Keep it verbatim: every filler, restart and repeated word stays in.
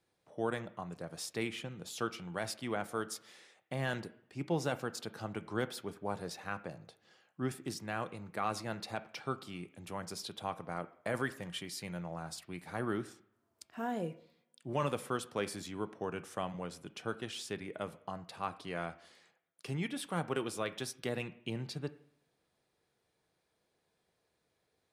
reporting on the devastation, the search and rescue efforts, and people's efforts to come to grips with what has happened. Ruth is now in Gaziantep, Turkey, and joins us to talk about everything she's seen in the last week. Hi, Ruth. Hi. One of the first places you reported from was the Turkish city of Antakya. Can you describe what it was like just getting into the